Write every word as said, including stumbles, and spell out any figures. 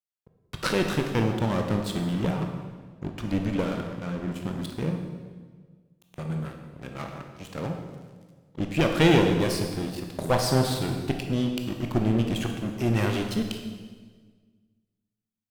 très très très longtemps à atteindre ce milliard, au tout début de la, la révolution industrielle, enfin même, même juste avant. Et puis après, il y a cette, cette croissance technique, économique et surtout énergétique